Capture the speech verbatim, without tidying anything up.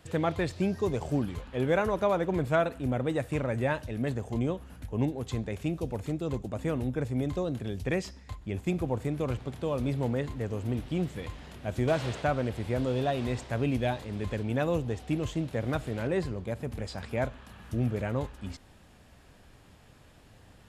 Este martes cinco de julio, el verano acaba de comenzar y Marbella cierra ya el mes de junio con un ochenta y cinco por ciento de ocupación, un crecimiento entre el tres y el cinco por ciento respecto al mismo mes de dos mil quince. La ciudad se está beneficiando de la inestabilidad en determinados destinos internacionales, lo que hace presagiar un verano histórico.